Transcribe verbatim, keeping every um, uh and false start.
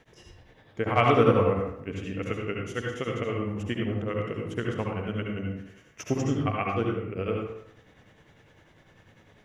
Det har aldrig været noget, vil jeg sige. Altså, så, så, så, så er der måske nogen, der, der, der taler sammen andet, men, men truslen har aldrig været